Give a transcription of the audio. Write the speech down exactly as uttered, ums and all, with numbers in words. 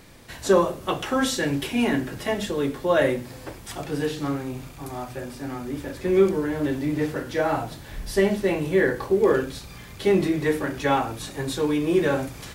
So a person can potentially play a position on the on offense and on defense, can move around and do different jobs. Same thing here, chords can do different jobs, and so we need a